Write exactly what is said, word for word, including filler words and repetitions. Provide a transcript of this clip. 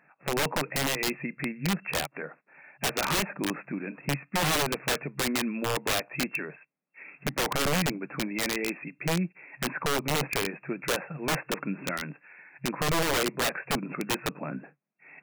the local N double A C P youth chapter. As a high school student, he spearheaded a fight to bring in more black teachers. He broke a meeting between the N double A C P and school administrators to address a list of concerns, including the way black students were disciplined.